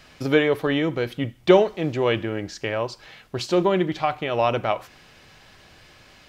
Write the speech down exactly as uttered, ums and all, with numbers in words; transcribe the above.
This is a video for you, but if you don't enjoy doing scales, we're still going to be talking a lot about